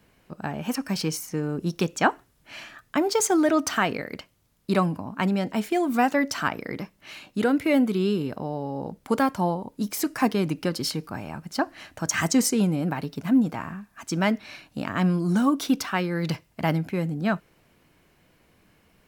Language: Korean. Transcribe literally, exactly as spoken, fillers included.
해석하실 수 있겠죠? I'm just a little tired. 이런 거 아니면 I feel rather tired. 이런 표현들이 어, 보다 더 익숙하게 느껴지실 거예요. 그렇죠? 더 자주 쓰이는 말이긴 합니다. 하지만 I'm low-key tired 라는 표현은요.